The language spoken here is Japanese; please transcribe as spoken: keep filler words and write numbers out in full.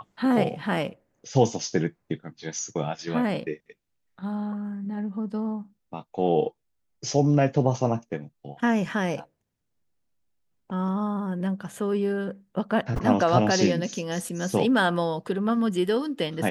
はい、こはい、う、操作してるっていう感じがすごい味わえはい。て、ああ、なるほど。まあ、こう、そんなに飛ばさなくても、こはい、はい。ああ、なんかそういう、わか、う、た、なんかたの楽わかるような気しいです。がします。そう。今はもう車も自動運転では